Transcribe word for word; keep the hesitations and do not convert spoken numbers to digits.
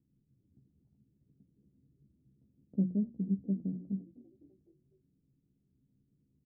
Какашка без какашка.